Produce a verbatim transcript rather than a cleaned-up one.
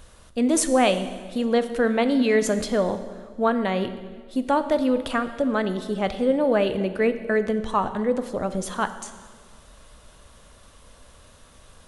In this way, he lived for many years until, one night, he thought that he would count the money he had hidden away in the great earthen pot under the floor of his hut.